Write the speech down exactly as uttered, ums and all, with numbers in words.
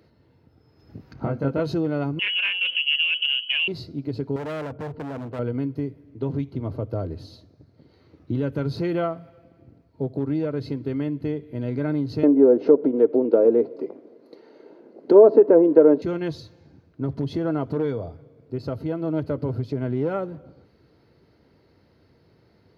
Al tratarse de una de las más y que se cobraba al apóstol, lamentablemente, dos víctimas fatales. Y la tercera, ocurrida recientemente en el gran incendio del shopping de Punta del Este. Todas estas intervenciones nos pusieron a prueba, desafiando nuestra profesionalidad